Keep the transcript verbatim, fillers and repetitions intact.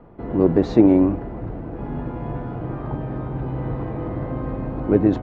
will be singing with his